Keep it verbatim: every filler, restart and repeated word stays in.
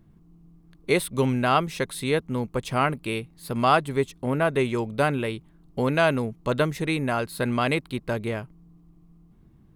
ਇਸ ਗੁੰਮਨਾਮ ਸ਼ਖ਼ਸੀਅਤ ਨੂੰ ਪਛਾਣ ਕੇ ਸਮਾਜ ਵਿੱਚ ਉਨ੍ਹਾਂ ਦੇ ਯੋਗਦਾਨ ਲਈ ਉਨ੍ਹਾਂ ਨੂੰ ਪਦਮ ਸ਼੍ਰੀ ਨਾਲ ਸਨਮਾਨਿਤ ਕੀਤਾ ਗਿਆ।